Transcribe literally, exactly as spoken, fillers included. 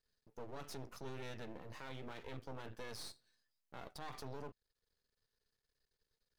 the what's included and, and how you might implement this. Uh, talked a little